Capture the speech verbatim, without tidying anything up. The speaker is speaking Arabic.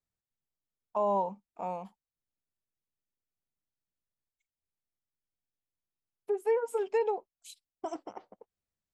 اه اه. ازاي وصلت له؟